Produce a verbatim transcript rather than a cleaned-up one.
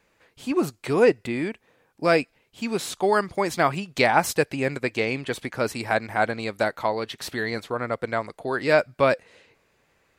he was good, dude. Like, he was scoring points. Now, he gassed at the end of the game just because he hadn't had any of that college experience running up and down the court yet, but